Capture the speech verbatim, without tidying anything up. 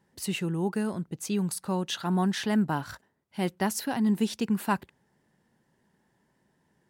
Psychologe und Beziehungscoach Ramon Schlembach hält das für einen wichtigen Fakt.